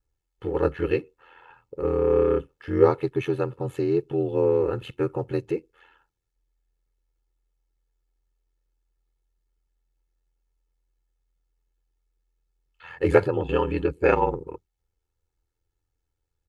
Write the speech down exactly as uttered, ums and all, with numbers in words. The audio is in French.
pour la durée. Euh, tu as quelque chose à me conseiller pour euh, un petit peu compléter? Exactement, j'ai envie de faire.